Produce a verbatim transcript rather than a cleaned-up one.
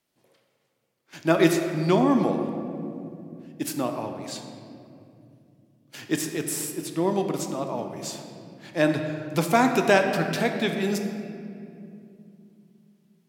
Now, it's normal. It's not always. It's, it's, it's normal, but it's not always. And the fact that that protective instinct